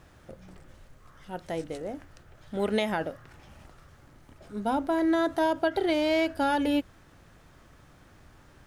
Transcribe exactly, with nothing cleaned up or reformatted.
ಹಾಡ್ತಾ ಇದ್ದೇವೆ. ಮೂರನೇ ಹಾಡು. ಬಾಬಾನಾಥ ಪಟ್ರೆ ಖಾಲಿ